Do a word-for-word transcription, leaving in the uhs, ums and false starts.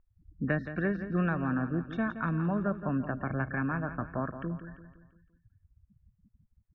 Després d'una bona dutxa, amb molt de compte per la cremada que porto,